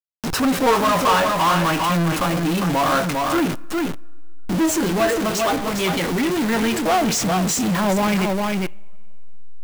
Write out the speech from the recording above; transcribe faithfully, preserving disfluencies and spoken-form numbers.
twenty-four one oh five on my King five D Mark three. This is what it looks like when you get really, really close. Let's see how wide it